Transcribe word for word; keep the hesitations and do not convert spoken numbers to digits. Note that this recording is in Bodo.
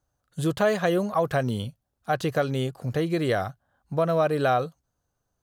जुथाइ हायुं आवथानि आथिखालनि खुंथायगिरिया बनवारीलाल